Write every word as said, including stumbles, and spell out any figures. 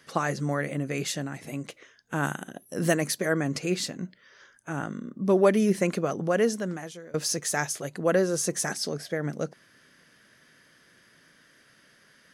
applies more to innovation, I think, uh, than experimentation. Um, but what do you think about what is the measure of success? Like, what does a successful experiment look like?